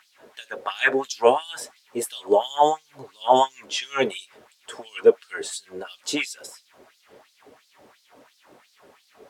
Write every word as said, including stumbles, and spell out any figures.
that the Bible draws is the long, long journey toward the person of Jesus.